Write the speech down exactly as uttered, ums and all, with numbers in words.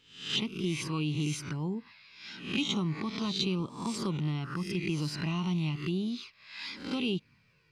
všetkých svojich listov, pričom potlačil osobné pocity zo správania tých, ktorí